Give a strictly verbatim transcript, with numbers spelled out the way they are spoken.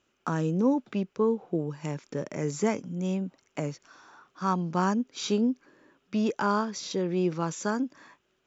I know People Who Have The exact name as Harbans Singh B R Sreenivasan